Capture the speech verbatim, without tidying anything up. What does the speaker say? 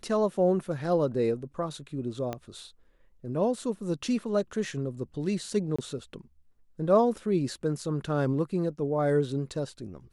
telephoned for Halliday of the prosecutor's office, and also for the chief electrician of the police signal system, and all three spent some time looking at the wires and testing them.